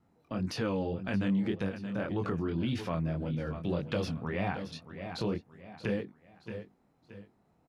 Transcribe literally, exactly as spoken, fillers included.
until, and then you get that, that look of relief on them when their blood doesn't react. So like, they,